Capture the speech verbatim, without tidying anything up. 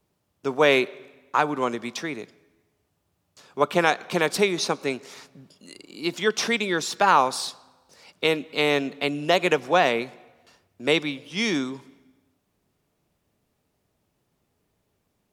the way I would want to be treated. Well, can I can I tell you something? If you're treating your spouse in, in a negative way, maybe you